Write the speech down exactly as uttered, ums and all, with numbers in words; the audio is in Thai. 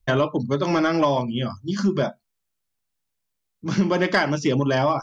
แล้วผมก็ต้องมานั่งรออย่างนี้เหรอนี่คือแบบบรรยากาศมันเสียหมดแล้วอ่ะ